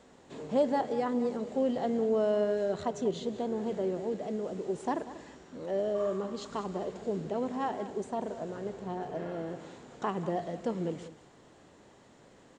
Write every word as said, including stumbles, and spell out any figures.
هذا يعني نقول أنه خطير جدا، وهذا يعود أنه الأسر ما فيش قاعدة تقوم بدورها، الأسر معناتها قاعدة تهمل.